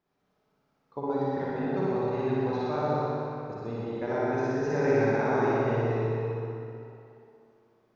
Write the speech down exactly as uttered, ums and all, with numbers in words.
Como excremento contiene fosfato, esto indica la presencia de ganado y gente.